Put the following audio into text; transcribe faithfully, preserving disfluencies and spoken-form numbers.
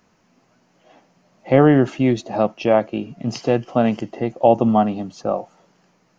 Harry refused to help Jackie, instead planning to take all the money himself.